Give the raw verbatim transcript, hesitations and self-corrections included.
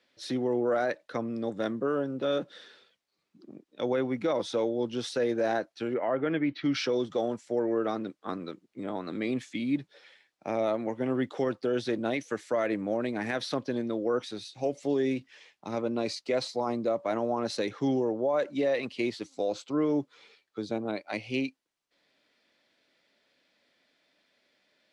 see where we're at come November, and uh, away we go. So we'll just say that there are going to be two shows going forward on the on the you know on the main feed. Um, we're going to record Thursday night for Friday morning. I have something in the works. As hopefully I'll have a nice guest lined up. I don't want to say who or what yet in case it falls through, because then I, I hate